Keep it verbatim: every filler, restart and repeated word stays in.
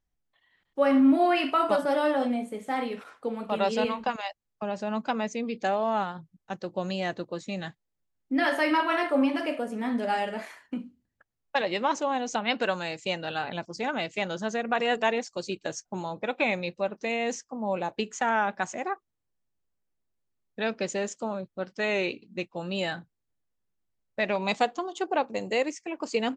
Pues muy poco, solo lo necesario, como Por quien razón diría. nunca me, por razón nunca me has invitado a, a tu comida, a tu cocina. No, soy más buena comiendo que cocinando, la verdad. Bueno, yo más o menos también, pero me defiendo, en la, en la cocina me defiendo, es hacer varias, varias cositas, como creo que mi fuerte es como la pizza casera, creo que ese es como mi fuerte de, de comida, pero me falta mucho por aprender, es que la cocina